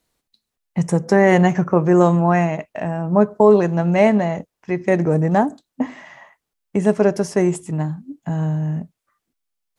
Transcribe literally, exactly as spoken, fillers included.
Eto, to je nekako bilo moje, uh, moj pogled na mene prije pet godina. I zapravo je to sve istina. Uh,